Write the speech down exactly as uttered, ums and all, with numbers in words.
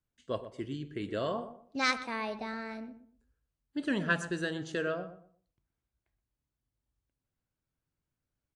باکتری پیدا نکردن. میتونین حدس بزنین چرا؟